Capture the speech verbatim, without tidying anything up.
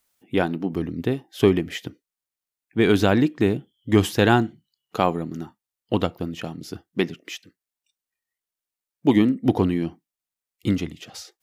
yani bu bölümde söylemiştim. Ve özellikle gösteren kavramına odaklanacağımızı belirtmiştim. Bugün bu konuyu inceleyeceğiz.